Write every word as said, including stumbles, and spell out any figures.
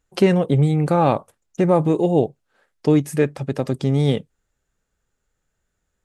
系の移民がケバブをドイツで食べたときに、